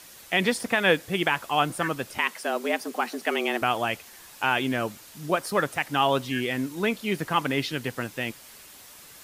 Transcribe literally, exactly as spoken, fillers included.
And just to kind of piggyback on some of the tech, so we have some questions coming in about like, uh, you know, what sort of technology, and Link used a combination of different things.